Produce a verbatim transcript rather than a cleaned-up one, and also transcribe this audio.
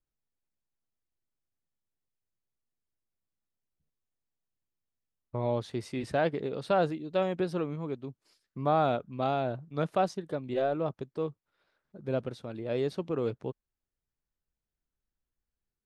Oh, sí, sí, sabes que, o sea, sí, yo también pienso lo mismo que tú. Más, más, no es fácil cambiar los aspectos de la personalidad y eso, pero después